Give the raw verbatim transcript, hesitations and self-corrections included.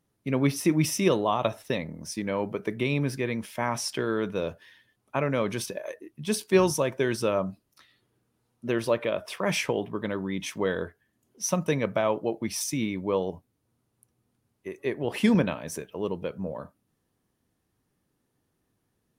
You know, we see we see a lot of things, you know, but the game is getting faster. The I don't know, just it just feels like there's a there's like a threshold we're going to reach where something about what we see will it, it will humanize it a little bit more.